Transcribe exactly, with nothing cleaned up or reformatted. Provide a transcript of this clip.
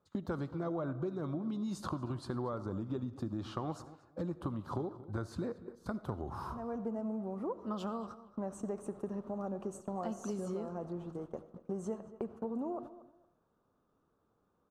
On discute avec Nawal Benamou, ministre bruxelloise à l'égalité des chances. Elle est au micro d'Asley Santoro. Nawal Benamou, bonjour. Bonjour. Merci d'accepter de répondre à nos questions avec sur plaisir. Radio Judaïka. Le plaisir est pour nous.